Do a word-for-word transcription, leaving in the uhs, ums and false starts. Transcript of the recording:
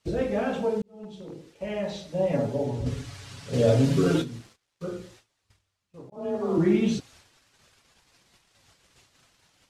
Say, guys, what are you doing so cast down, Lord? Yeah, in prison. For whatever reason,